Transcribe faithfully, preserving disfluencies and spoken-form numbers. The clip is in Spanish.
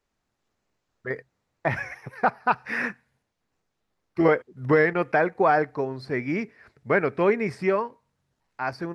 Ve- Bue- Bueno, tal cual, conseguí. Bueno, todo inició hace